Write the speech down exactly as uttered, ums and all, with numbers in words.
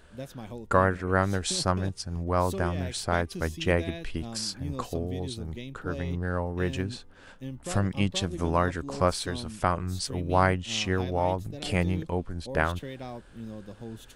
guarded around their summits and well down their sides by jagged peaks and cols and curving mural ridges. From each of the larger clusters of fountains, a wide sheer walled canyon opens down